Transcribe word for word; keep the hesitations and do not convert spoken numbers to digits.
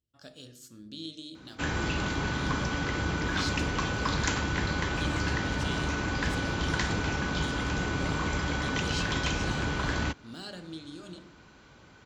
mwaka elfu mbili na kumi na mbili. Mara milioni